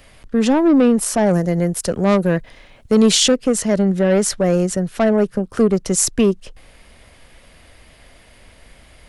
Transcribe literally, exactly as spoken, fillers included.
Brujon remained silent an instant longer. Then he shook his head in various ways and finally concluded to speak.